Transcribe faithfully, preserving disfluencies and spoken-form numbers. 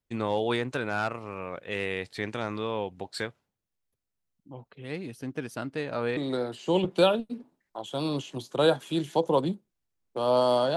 No, voy a entrenar, eh, estoy entrenando boxeo. Ok, está interesante. A ver. الشغل بتاعي عشان مش مستريح فيه الفترة دي. ف